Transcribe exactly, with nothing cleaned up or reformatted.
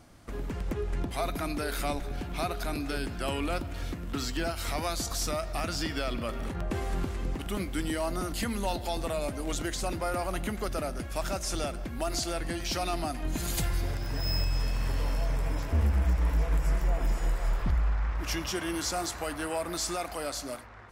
Har qanday xalq, har qanday davlat bizga havas qilsa arziydi albatta. Butun dunyoni kim lol qoldira oladi? O'zbekiston bayrog'ini kim ko'taradi? Faqat sizlar. Men sizlarga ishonaman. uchinchi Renessans poydevorini sizlar qo'yasizlar.